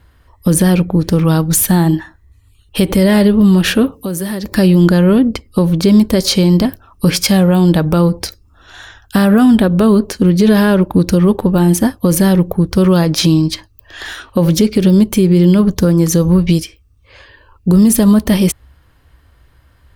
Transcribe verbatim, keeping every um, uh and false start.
oza aha ruguuto rwa Busaana. Hetera ahari bumosho oza ahari Kayunga Road ovuge mita kyenda ohike aha roundabout. Aha roundabout rugira aha ruguuto rw'okubanza oza aha ruguuto rwa Jinja. Ovuge kilomita ibiri n'obutonyezo bubiri. Gumizamu otaheza